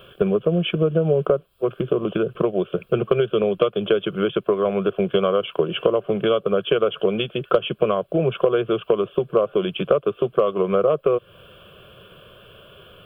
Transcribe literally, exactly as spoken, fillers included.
învățăm și vedem care vor fi soluțiile propuse. Pentru că nu este o noutate în ceea ce privește programul de funcționare a școlii. Școala a funcționat în aceleași condiții ca și până acum. Școala este o școală supra-solicitată, supra-aglomerată.